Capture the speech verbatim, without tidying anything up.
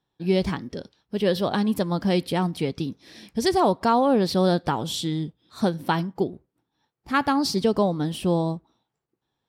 约谈的，会觉得说啊你怎么可以这样决定。可是在我高二的时候的导师很反骨，他当时就跟我们说，